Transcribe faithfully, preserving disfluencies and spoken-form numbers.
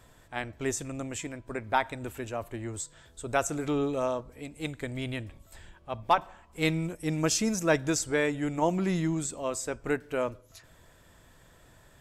and place it on the machine and put it back in the fridge after use. So that's a little uh, in, inconvenient. Uh, but in, in machines like this, where you normally use a separate uh,